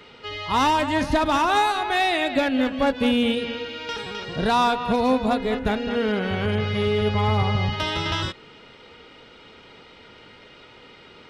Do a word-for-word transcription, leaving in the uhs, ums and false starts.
आज सभा में गणपति राखो भगतन की मां।